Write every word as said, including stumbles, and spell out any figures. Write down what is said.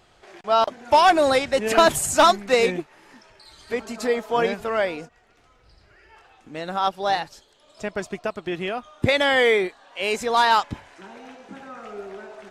Well, finally, they yeah. done something. fifty-two forty-three. Yeah. Minute and a half left. Tempo's picked up a bit here. Pinu, easy layup.